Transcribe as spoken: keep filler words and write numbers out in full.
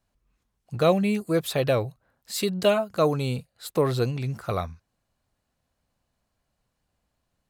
गावनि वेबसाइटआव सिद्धा गावनि स्ट'रजों लिंक खालाम।